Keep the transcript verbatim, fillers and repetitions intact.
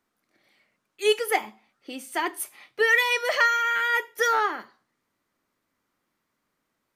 行くぜ必殺ブレイブハート。